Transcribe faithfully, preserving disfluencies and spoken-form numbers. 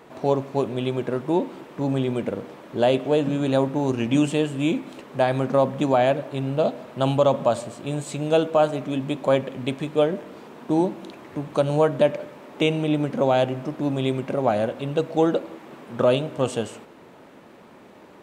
four millimeter to two millimeter. Likewise, we will have to reduce the diameter of the wire in the number of passes. In single pass, it will be quite difficult to to convert that ten millimeter wire into two millimeter wire in the cold drawing process.